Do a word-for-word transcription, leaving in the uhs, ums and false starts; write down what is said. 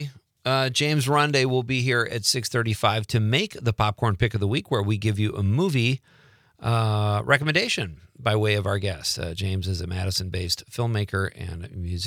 Uh, James Ronde will be here at six thirty-five to make the Popcorn Pick of the Week, where we give you a movie uh, recommendation by way of our guest. Uh, James is a Madison-based filmmaker and musician.